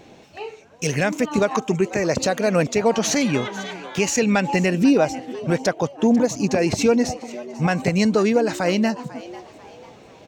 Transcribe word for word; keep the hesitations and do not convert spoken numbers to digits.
El Gran Festival Costumbrista de la Chacra nos entrega otro sello, que es el mantener vivas nuestras costumbres y tradiciones, manteniendo viva la faena